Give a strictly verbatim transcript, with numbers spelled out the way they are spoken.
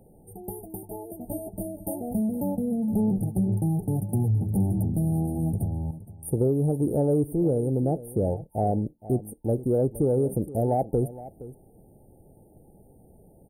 So there you have the L A three A in a nutshell. Um, it's like the L A two A, it's an L O P based